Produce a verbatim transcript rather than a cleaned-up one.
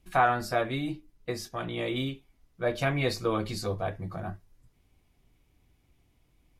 فرانسوی، اسپانیایی و کمی اسلواکی صحبت می کنم.